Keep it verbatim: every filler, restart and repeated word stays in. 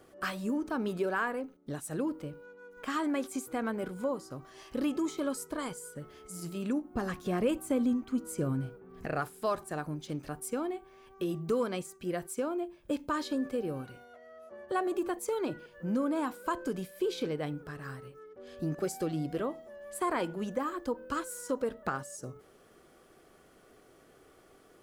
Aiuta a migliorare la salute, calma il sistema nervoso, riduce lo stress, sviluppa la chiarezza e l'intuizione, rafforza la concentrazione e dona ispirazione e pace interiore. La meditazione non è affatto difficile da imparare. In questo libro sarai guidato passo per passo.